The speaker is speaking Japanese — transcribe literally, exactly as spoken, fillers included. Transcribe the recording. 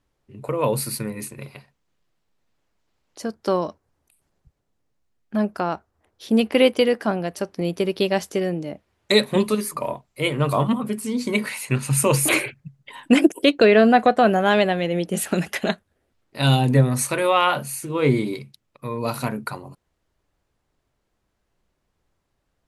これはおすすめですね。ちょっと、なんか、ひねくれてる感がちょっと似てる気がしてるんで、え、本当ですか？え、なんかあんま別にひねくれてなさそうですけど。なんか結構いろんなことを斜めな目で見てそうだから。あー、でもそれはすごいわかるかも。